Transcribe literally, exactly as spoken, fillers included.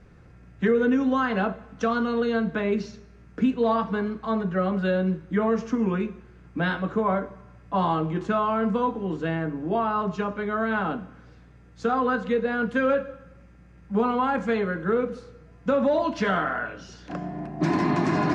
Here with a new lineup, John Nunnally on bass, Pete Loffman on the drums, and yours truly, Matt McCourt, on guitar and vocals and wild jumping around. So let's get down to it. One of my favorite groups, the Vultures.